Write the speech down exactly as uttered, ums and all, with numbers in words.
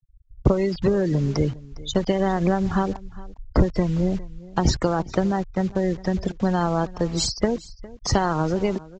Poyuz bölündü. Şoferlerle hal köteni Aşgabat'tan aytdan poyuzdan Türkmenabad'a düşse çağalı gelip